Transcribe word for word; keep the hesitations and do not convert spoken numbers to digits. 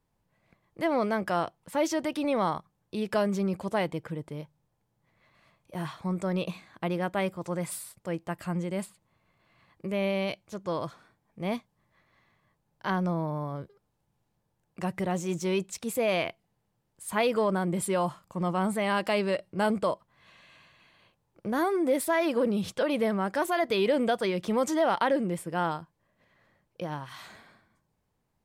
でもなんか最終的にはいい感じに答えてくれて、いや本当にありがたいことですといった感じです。でちょっとねあの学ラジじゅういちきせい最後なんですよ、この番宣アーカイブ。なんとなんで最後に一人で任されているんだという気持ちではあるんですが、いや